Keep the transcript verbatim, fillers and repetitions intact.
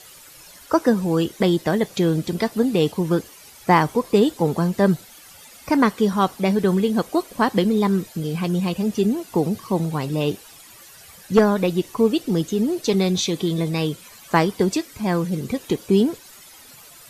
có cơ hội bày tỏ lập trường trong các vấn đề khu vực và quốc tế cùng quan tâm. Khai mạc kỳ họp Đại hội đồng Liên Hợp Quốc khóa bảy mươi lăm ngày hai mươi hai tháng chín cũng không ngoại lệ. Do đại dịch covid mười chín cho nên sự kiện lần này phải tổ chức theo hình thức trực tuyến.